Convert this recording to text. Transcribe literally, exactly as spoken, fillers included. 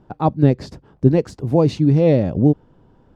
Up next, the next voice you hear will